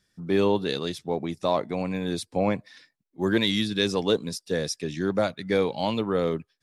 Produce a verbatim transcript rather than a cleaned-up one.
build, at least what we thought going into this point. We're going to use it as a litmus test because you're about to go on the road